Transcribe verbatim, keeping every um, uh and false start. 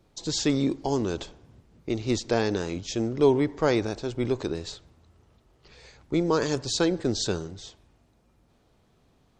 to see you honoured in his day and age. And Lord, we pray that as we look at this, we might have the same concerns